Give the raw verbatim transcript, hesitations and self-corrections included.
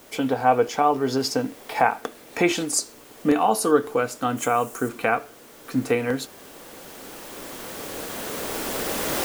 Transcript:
to have a child-resistant cap. Patients may also request non-child-proof cap containers.